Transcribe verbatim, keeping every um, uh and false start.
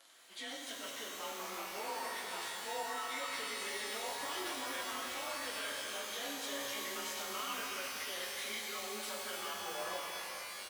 Gente, perché vanno a lavoro, a scuola, io che li vedo, quando volevano togliere la gente è rimasta male perché chi lo usa per lavoro